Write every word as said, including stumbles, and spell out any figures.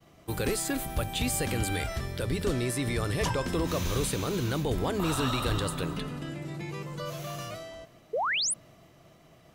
करे सिर्फ पच्चीस सेकंड्स में, तभी तो नेज़िवियन है डॉक्टरों का भरोसेमंद नंबर वन नेज़ल डिकंजस्टेंट।